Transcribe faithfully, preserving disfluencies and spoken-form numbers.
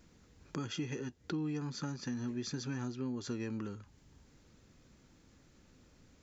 but she had two young sons and her businessman husband was A gambler